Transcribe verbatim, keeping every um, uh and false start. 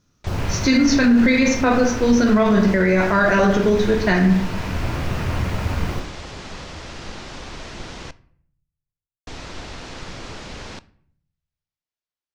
Students from the previous public schools enrollment area are eligible to attend.